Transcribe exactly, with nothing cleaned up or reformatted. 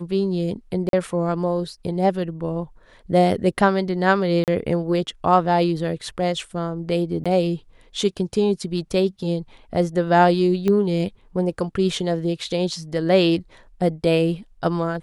convenient and therefore most inevitable that the common denominator in which all values are expressed from day to day should continue to be taken as the value unit when the completion of the exchange is delayed a day, a month,